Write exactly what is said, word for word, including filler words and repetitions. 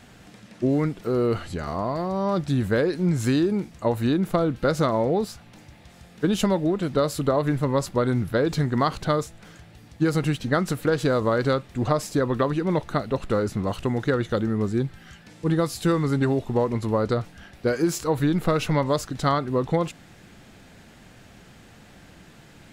Und, äh, ja, die Welten sehen auf jeden Fall besser aus. Finde ich schon mal gut, dass du da auf jeden Fall was bei den Welten gemacht hast. Hier ist natürlich die ganze Fläche erweitert. Du hast hier aber, glaube ich, immer noch... Doch, da ist ein Wachturm. Okay, habe ich gerade eben übersehen. Und die ganzen Türme sind hier hochgebaut und so weiter. Da ist auf jeden Fall schon mal was getan über Korn.